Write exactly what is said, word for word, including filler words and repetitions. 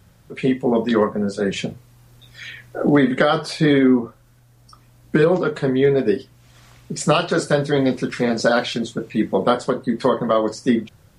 the people of the organization. We've got to build a community. It's not just entering into transactions with people. That's what you're talking about with Steve